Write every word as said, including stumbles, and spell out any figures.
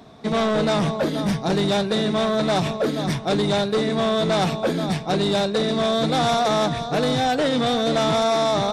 Mola, Ali Ali Mola, Ali Ali Mola, Ali Ali Mola, Ali Ali Mola.